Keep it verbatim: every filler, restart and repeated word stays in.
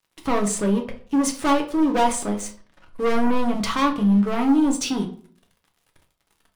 Fall asleep. He was frightfully restless, groaning and talking and grinding his teeth.